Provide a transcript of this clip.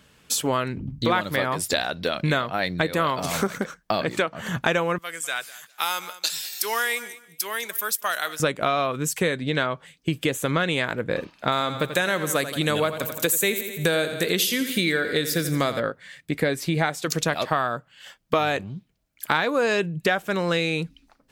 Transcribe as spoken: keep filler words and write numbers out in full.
First one, blackmail. You want to fuck his dad, don't you? No, I, I don't. Oh, oh, I don't. Okay. I don't want to fuck his dad. Um, during during the first part, I was like, oh, this kid, you know, he gets some money out of it. Um, but then I was like, you know what? The, the safe the the issue here is his mother because he has to protect yep. her. But mm-hmm. I would definitely